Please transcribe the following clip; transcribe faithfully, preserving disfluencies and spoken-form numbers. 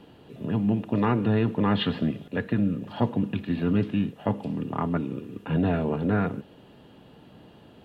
ممكن عندها يمكن عشر سنين، لكن حكم التزاماتي حكم العمل هنا وهنا